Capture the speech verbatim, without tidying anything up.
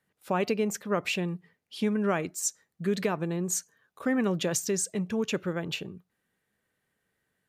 fight against corruption, human rights, good governance, criminal justice, and torture prevention.